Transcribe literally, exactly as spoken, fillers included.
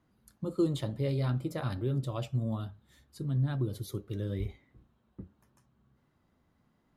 เมื่อคืนฉันพยายามที่จะอ่านเรื่องจอร์จ มัวร์ซึ่งมันน่าเบื่อสุดๆไปเลย